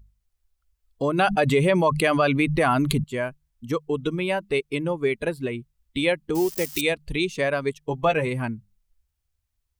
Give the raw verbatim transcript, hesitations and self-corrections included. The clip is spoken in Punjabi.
ਉਨ੍ਹਾਂ ਅਜਿਹੇ ਮੌਕਿਆਂ ਵੱਲ ਵੀ ਧਿਆਨ ਖਿੱਚਿਆ ਜੋ ਉੱਦਮੀਆਂ ਤੇ ਇਨੋਵੇਟਰਜ਼ ਲਈ ਟੀਅਰ ਟੂ ਤੇ ਟੀਅਰ ਥ੍ਰੀ ਸ਼ਹਿਰਾਂ ਵਿੱਚ ਉੱਭਰ ਰਹੇ ਹਨ।